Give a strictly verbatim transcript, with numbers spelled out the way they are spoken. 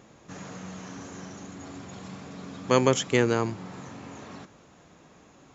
по башке дам